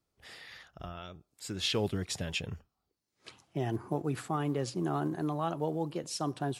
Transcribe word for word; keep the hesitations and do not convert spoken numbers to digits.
Uh, so the shoulder extension. And what we find is, you know, and, and a lot of what we'll get sometimes